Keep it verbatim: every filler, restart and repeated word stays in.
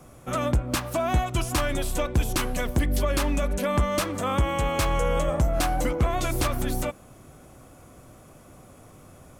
Fahr durch meine Stadt, ich geb kein Fick, zweihundert Kilometer pro Stunde. Für alles, was ich sag.